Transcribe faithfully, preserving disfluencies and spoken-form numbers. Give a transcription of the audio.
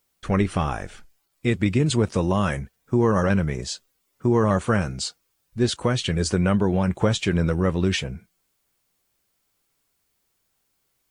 twenty-five. It begins with the line, "Who are our enemies? Who are our friends?" This question is the number one question in the revolution.